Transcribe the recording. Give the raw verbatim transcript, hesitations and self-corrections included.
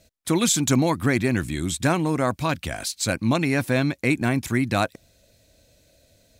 To listen to more great interviews, download our podcasts at money f m eight nine three dot